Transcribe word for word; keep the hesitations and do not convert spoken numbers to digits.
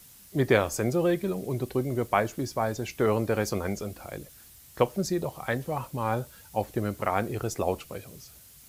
Mit der Sensorregelung unterdrücken wir beispielsweise störende Resonanzanteile. Klopfen Sie doch einfach mal auf die Membran Ihres Lautsprechers.